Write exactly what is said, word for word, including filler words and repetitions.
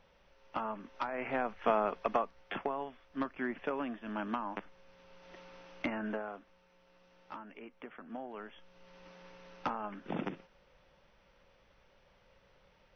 Um, I have uh, about twelve mercury fillings in my mouth, and uh, on eight different molars. Um,